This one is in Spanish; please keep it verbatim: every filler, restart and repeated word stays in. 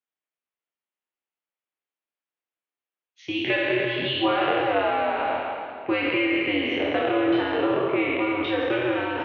Sí, claro que sí. Igual, o sea, puede que estés hasta aprovechando porque pues muchas personas